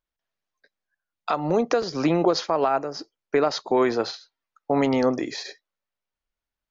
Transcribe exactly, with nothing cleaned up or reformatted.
"Há muitas línguas faladas pelas coisas?" o menino disse.